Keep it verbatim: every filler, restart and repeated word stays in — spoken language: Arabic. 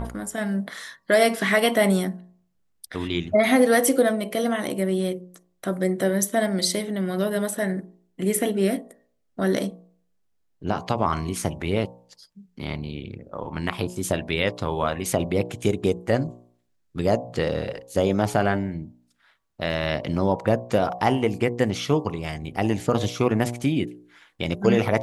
مثلا رأيك في حاجة تانية. قولي لي. يعني احنا دلوقتي كنا بنتكلم على الإيجابيات، طب انت مثلا مش شايف ان الموضوع ده مثلا ليه سلبيات ولا ايه؟ لا طبعا ليه سلبيات. يعني هو من ناحية ليه سلبيات، هو ليه سلبيات كتير جدا بجد. آه، زي مثلا آه، ان هو بجد قلل جدا الشغل، يعني قلل فرص الشغل لناس كتير. يعني كل مم. الحاجات